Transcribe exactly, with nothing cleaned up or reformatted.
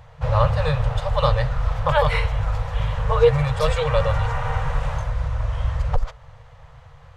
나한테는 좀 차분하네. 재민이 쪄주고 나더니.